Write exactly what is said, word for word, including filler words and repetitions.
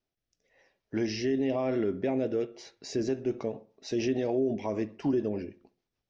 Le général Bernadotte, ses aides de camp, ses généraux ont bravé tous les dangers.